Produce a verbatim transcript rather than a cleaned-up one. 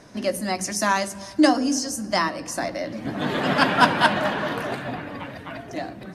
to get some exercise. No, he's just that excited. Yeah.